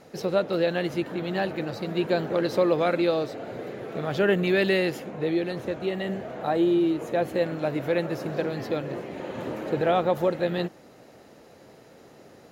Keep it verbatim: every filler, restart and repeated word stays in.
Esos datos de análisis criminal que nos indican cuáles son los barrios que mayores niveles de violencia tienen, ahí se hacen las diferentes intervenciones. Se trabaja fuertemente